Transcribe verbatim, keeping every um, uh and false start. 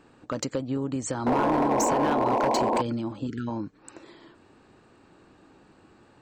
katika juhudi za amani na usalama katika eneo hilo.